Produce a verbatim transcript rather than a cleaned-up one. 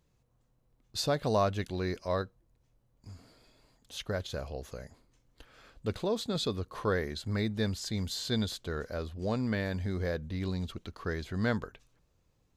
Psychologically, our scratch that whole thing. The closeness of the Krays made them seem sinister, as one man who had dealings with the Krays remembered.